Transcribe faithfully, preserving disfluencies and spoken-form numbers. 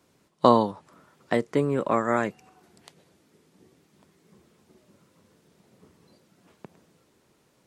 Oh, I think you are right.